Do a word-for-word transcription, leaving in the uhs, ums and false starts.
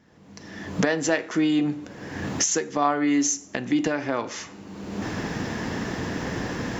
Benzac Cream, Sigvaris, and Vitahealth.